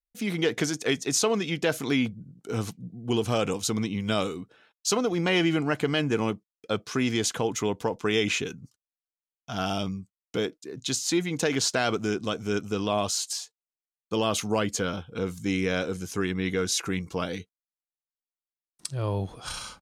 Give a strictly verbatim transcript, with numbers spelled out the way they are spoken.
if you can get, because it's, it's it's someone that you definitely have, will have heard of, someone that you know, someone that we may have even recommended on a, a previous cultural appropriation. Um, but just see if you can take a stab at the like the the last the last writer of the uh, of the Three Amigos screenplay. Oh,